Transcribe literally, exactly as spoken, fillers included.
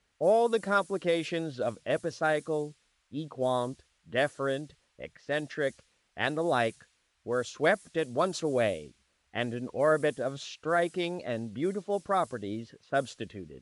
all the complications of epicycle, equant, deferent, eccentric, and the like were swept at once away, and an orbit of striking and beautiful properties substituted.